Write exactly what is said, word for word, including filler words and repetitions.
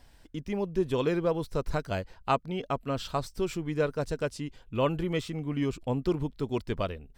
ইতিমধ্যে জলের ব্যবস্থা থাকায়, আপনি আপনার স্বাস্থ্য সুবিধার কাছাকাছি লন্ড্রি মেশিনগুলিও অন্তর্ভুক্ত করতে পারেন।